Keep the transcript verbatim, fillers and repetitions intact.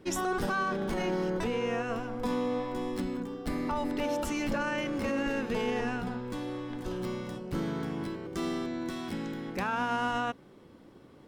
ist und fragt nicht wer. Auf dich zielt ein Gewehr. Gar